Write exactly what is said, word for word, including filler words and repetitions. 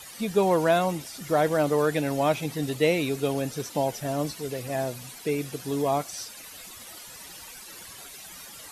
If you go around, drive around Oregon and Washington today, you'll go into small towns where they have Babe the Blue Ox